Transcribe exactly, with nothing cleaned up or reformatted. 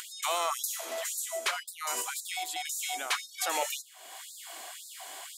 Uh, YouTube dot com slash K G the Phenom. Turn my